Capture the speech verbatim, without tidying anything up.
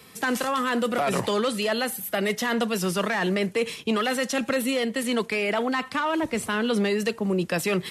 están trabajando, pero claro. pues todos los días las están echando, pues eso realmente, y no las echa el presidente, sino que era una cábala que estaba en los medios de comunicación.